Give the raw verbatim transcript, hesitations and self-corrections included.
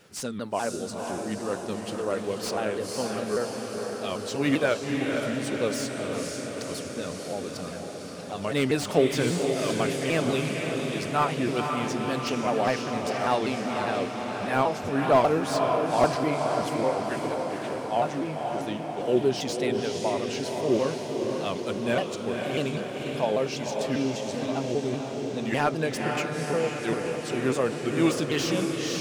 send them Bibles and redirect them to the right website and phone number. Um, so we have people confused with us, uh, us with them all the time. Uh, my name is Colton. Uh, my family is not here with me. As I mentioned, my wife, her name is Allie. We have now three daughters. Audrey is four. Audrey is the oldest. She's standing at the bottom. She's four. Um, Annette, or Annie, we call her. She's two. She's not older. And you have the next picture. So here's our the newest addition.